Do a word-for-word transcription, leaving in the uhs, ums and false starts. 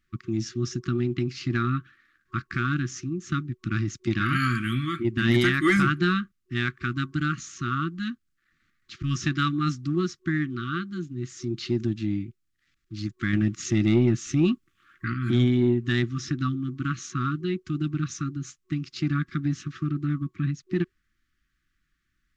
Só que nisso você também tem que tirar a cara, assim, sabe? Pra respirar. Caramba! E daí é a, cada, é a cada braçada. Tipo, você dá umas duas pernadas nesse sentido de, de perna de sereia, assim. Caramba. E daí você dá uma braçada e toda braçada tem que tirar a cabeça fora da água pra respirar.